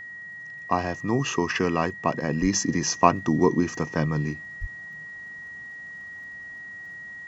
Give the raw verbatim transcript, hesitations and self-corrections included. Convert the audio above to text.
I have no social life but at least it is fun to work with the family